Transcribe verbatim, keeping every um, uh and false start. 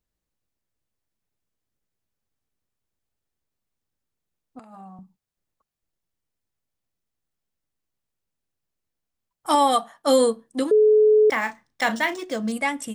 Ờ. Ờ, ừ, đúng cả cảm giác như kiểu mình đang chỉ